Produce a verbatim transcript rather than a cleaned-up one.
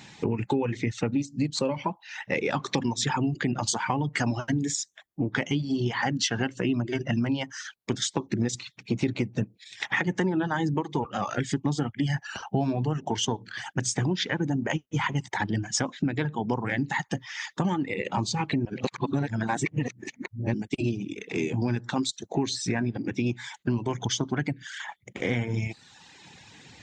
والقوة اللي فيها. فبيس دي بصراحة آآ أكتر نصيحة ممكن أنصحها لك كمهندس وكأي حد شغال في أي مجال. ألمانيا بتستقطب ناس ك كتير جدًا. الحاجة التانية اللي أنا عايز برضه أ ألفت نظرك ليها هو موضوع الكورسات. ما تستهونش أبدًا بأي حاجة تتعلمها سواء في مجالك أو برّه. يعني أنت حتى طبعًا آآ أنصحك إن لمّا تيجي آآ when it comes to courses يعني لمّا تيجي لموضوع الكورسات، ولكن آآ